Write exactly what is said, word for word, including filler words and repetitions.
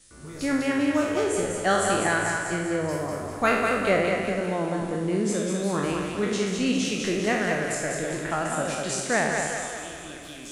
Dear Mammy, what is it? Elsie asked in real alarm, quite forgetting for the moment the news of the morning, which indeed she could never have expected to cause such distress.